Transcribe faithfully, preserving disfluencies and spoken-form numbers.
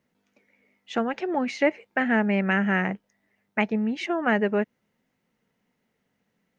شما که مشرفید به همه محل، مگه میشه اومده باشید